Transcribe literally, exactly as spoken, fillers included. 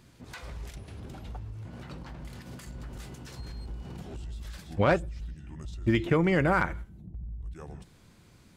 What? Did he kill me or not?